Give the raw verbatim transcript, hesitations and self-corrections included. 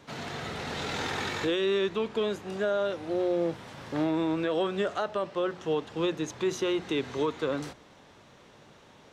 Et donc on, a, on, on est revenu à Paimpol pour trouver des spécialités bretonnes.